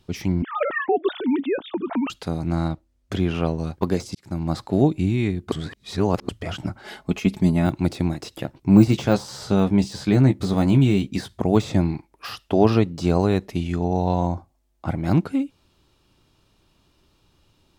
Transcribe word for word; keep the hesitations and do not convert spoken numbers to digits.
очень потому что она приезжала погостить к нам в Москву и просила успешно учить меня математике. Мы сейчас вместе с Леной позвоним ей и спросим, что же делает ее армянкой?